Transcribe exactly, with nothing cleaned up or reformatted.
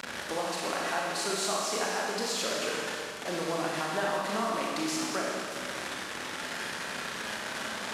The last one I had was so saucy I had to discharge her, and the one I have now cannot make decent bread.